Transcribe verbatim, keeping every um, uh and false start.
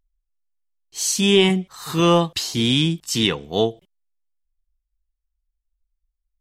先喝啤酒。